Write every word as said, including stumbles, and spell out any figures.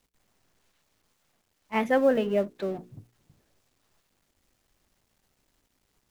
ऐसा बोलेगी अब तो।